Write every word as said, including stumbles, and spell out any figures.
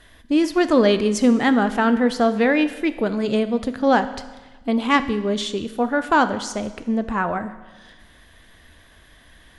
These were the ladies whom Emma found herself very frequently able to collect, and happy was she, for her father's sake, in the power.